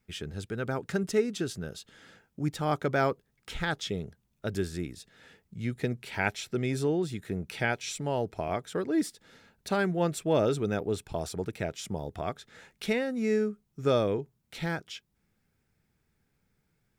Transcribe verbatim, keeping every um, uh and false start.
has been about contagiousness. We talk about catching a disease. You can catch the measles, you can catch smallpox, or at least time once was when that was possible to catch smallpox. Can you, though, catch